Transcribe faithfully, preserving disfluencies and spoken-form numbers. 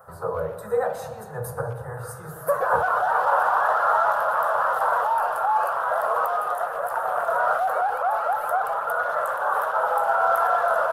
So, like, do you think that cheese nips back here? Excuse me.